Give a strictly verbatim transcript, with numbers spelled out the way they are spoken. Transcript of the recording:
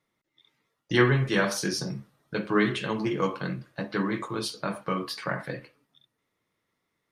During the off-season, the bridge only opened at the request of boat traffic.